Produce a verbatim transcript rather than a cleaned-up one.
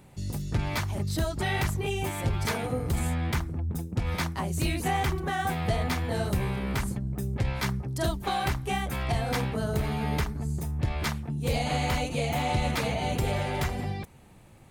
Head, shoulders, knees, and toes. Eyes, ears, and mouth, and nose. Don't forget elbows. Yeah, yeah, yeah, yeah.